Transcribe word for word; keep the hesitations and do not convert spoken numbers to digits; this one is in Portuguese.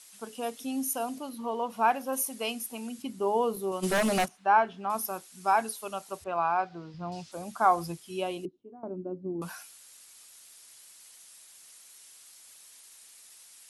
porque aqui em Santos rolou vários acidentes, tem muito idoso andando na cidade, nossa, vários foram atropelados, então foi um caos aqui, aí eles tiraram das ruas.